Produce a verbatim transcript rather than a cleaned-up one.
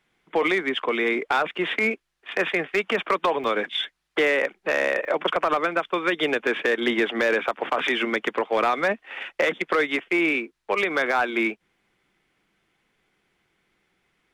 πολύ δύσκολη άσκηση σε συνθήκες πρωτόγνωρες. Και ε, όπως καταλαβαίνετε, αυτό δεν γίνεται σε λίγες μέρες, αποφασίζουμε και προχωράμε. Έχει προηγηθεί πολύ μεγάλη